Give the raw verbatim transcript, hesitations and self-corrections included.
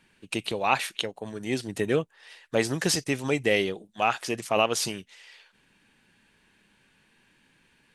o que que eu acho que é o comunismo, entendeu? Mas nunca se teve uma ideia. O Marx, ele falava assim,